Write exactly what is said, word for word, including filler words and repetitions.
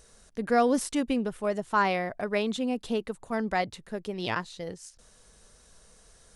The girl was stooping before the fire, arranging a cake of cornbread to cook in the ashes.